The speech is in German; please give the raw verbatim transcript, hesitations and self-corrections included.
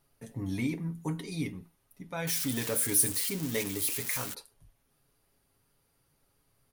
Leben und Ehen. Die Beispiele dafür sind hinlänglich bekannt.